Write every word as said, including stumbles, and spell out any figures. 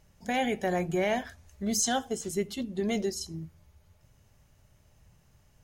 Son père est à la guerre, Lucien fait ses études de médecine.